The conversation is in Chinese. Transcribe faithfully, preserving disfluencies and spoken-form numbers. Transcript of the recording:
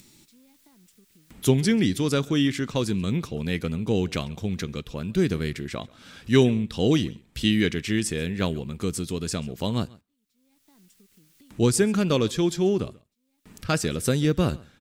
总经理坐在会议室靠近门口那个能够掌控整个团队的位置上，用投影批阅着之前让我们各自做的项目方案。我先看到了秋秋的，他写了三页半，